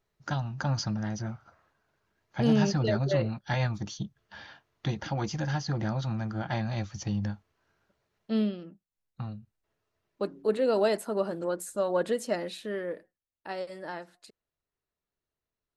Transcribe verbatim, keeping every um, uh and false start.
杠杠什么来着？反正它嗯，是有对对，两种 I N F T，对它我记得它是有两种那个 I N F J 的。嗯。嗯，我我这个我也测过很多次哦，我之前是 I N F J。